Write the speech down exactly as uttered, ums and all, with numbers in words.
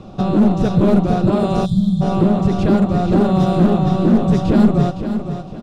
ز کربلا ز کربلا ز کربلا